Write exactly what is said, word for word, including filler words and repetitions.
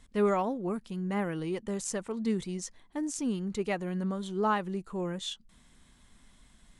They were all working merrily at their several duties, and singing together in the most lively chorus.